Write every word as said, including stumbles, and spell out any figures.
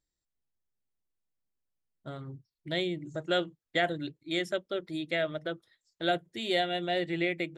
अम, नहीं मतलब यार, ये सब तो ठीक है, मतलब लगती है, मैं मैं रिलेट एकदम